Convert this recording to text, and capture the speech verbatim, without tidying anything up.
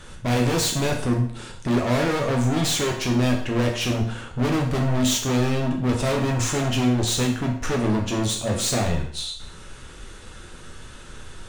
By this method, the ardor of research in that direction would have been restrained without infringing the sacred privileges of science.